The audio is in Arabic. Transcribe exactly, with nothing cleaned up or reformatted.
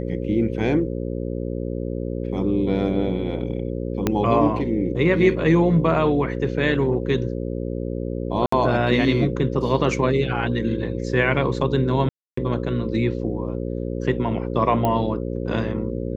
سكاكين، فاهم؟ فال فالموضوع اه، ممكن هي ي... بيبقى يوم بقى واحتفال وكده. فانت اه يعني اكيد. ممكن تتغاضى شوية عن ال- السعر قصاد ان هو يبقى مكان نظيف وخدمة محترمة وتبقى